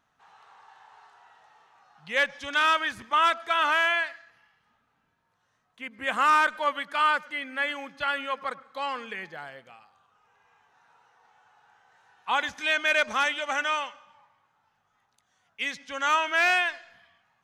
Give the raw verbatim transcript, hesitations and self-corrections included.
ये चुनाव इस बात का है कि बिहार को विकास की नई ऊंचाइयों पर कौन ले जाएगा। और इसलिए मेरे भाइयों बहनों, इस चुनाव में